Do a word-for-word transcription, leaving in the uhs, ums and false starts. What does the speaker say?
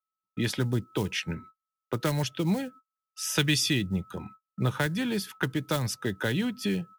если быть точным, потому что мы с собеседником находились в капитанской каюте